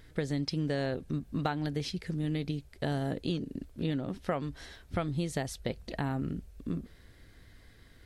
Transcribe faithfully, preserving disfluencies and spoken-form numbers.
presenting the Bangladeshi community uh, in, you know, from from his aspect. Um,